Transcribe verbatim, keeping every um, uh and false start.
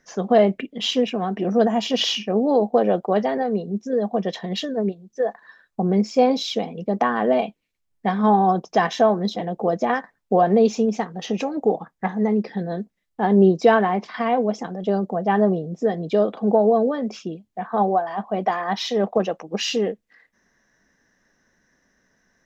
词汇比是什么，比如说它是食物或者国家的名字或者城市的名字，我们先选一个大类，然后假设我们选的国家，我内心想的是中国，然后那你可能呃你就要来猜我想的这个国家的名字，你就通过问问题，然后我来回答是或者不是。